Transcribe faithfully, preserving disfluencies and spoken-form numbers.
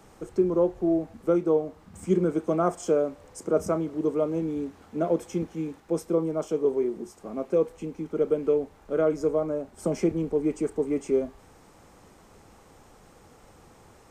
W tym roku wejdą firmy wykonawcze z pracami budowlanymi na odcinki po stronie naszego województwa, na te odcinki, które będą realizowane w sąsiednim powiecie, w powiecie